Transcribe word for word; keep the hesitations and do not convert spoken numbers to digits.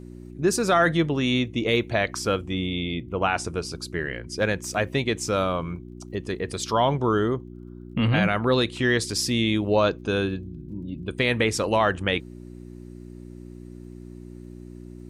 This is arguably the apex of the the Last of Us experience, and it's I think it's um it's a, it's a strong brew, mm-hmm. and I'm really curious to see what the the fan base at large make.